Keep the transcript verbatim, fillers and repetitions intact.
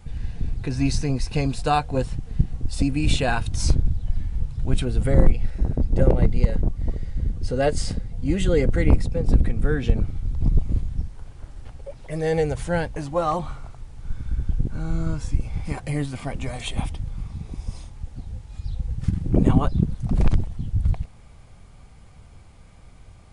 because these things came stock with C V shafts, which was a very dumb idea. So that's usually a pretty expensive conversion. And then in the front as well, uh, let's see, yeah, here's the front drive shaft. Now what?